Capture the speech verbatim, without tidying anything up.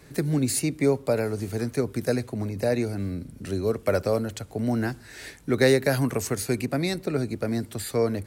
Este municipio, para los diferentes hospitales comunitarios, en rigor para todas nuestras comunas, lo que hay acá es un refuerzo de equipamientos. Los equipamientos son